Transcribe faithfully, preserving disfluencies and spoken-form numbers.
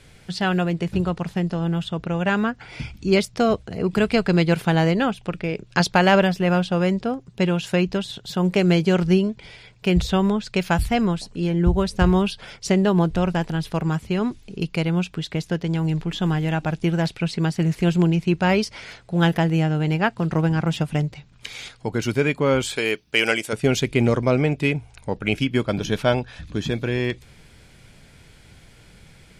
o sea, o noventa e cinco por cento do noso programa, e isto eu creo que é o que mellor fala de nós, porque as palabras levaos ao vento, pero os feitos son que mellor din quen somos, que facemos, e en Lugo estamos sendo o motor da transformación e queremos pois que isto teña un impulso maior a partir das próximas eleccións municipais cunha alcaldía do B N G con Rubén Arroxo frente. O que sucede coas eh, peonalizacións é que normalmente, ao principio, cando se fan, pois sempre